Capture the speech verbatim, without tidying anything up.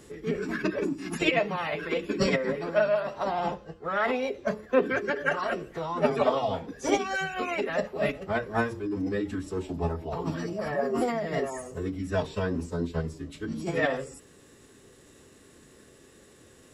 Thế là mày về cái gì ờ right right gone wrong. Ryan's been a major social butterfly. Oh my God. Yes. I think he's outshined the Sunshine Stitchers. Yes.